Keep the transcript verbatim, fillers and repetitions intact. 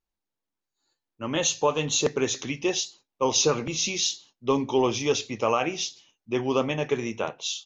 Només poden ser prescrites pels servicis d'oncologia hospitalaris degudament acreditats.